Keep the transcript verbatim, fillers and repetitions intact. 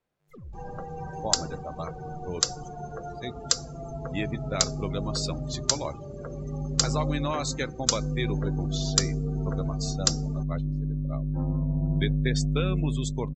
Forma de acabar com todos os preconceitos e evitar programação psicológica. Mas algo em nós quer combater o preconceito, programação, lavagem cerebral. Detestamos os cortões